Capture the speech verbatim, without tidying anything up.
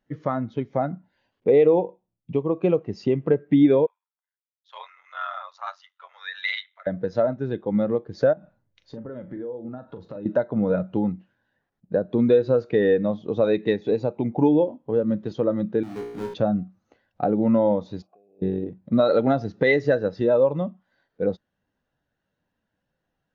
soy fan, soy fan, pero yo creo que lo que siempre pido son una, o sea, así como de ley, para empezar antes de comer lo que sea, siempre me pido una tostadita como de atún, de atún de esas que no, o sea, de que es, es atún crudo, obviamente solamente le echan algunos, este, una- algunas especias y así de adorno, pero